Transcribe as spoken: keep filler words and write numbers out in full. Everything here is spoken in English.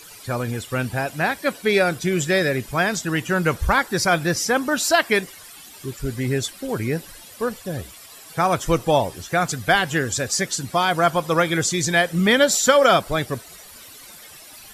telling his friend Pat McAfee on Tuesday that he plans to return to practice on December second, which would be his fortieth birthday. College football, Wisconsin Badgers at six and five wrap up the regular season at Minnesota, playing for